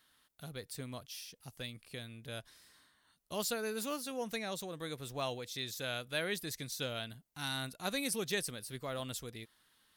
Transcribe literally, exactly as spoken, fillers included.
a bit too much, I think. And uh, also, there's also one thing I also want to bring up as well, which is uh, there is this concern, and I think it's legitimate, to be quite honest with you.